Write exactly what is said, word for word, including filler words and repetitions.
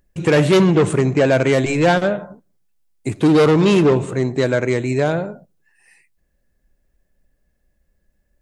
distrayendo frente a la realidad, estoy dormido frente a la realidad,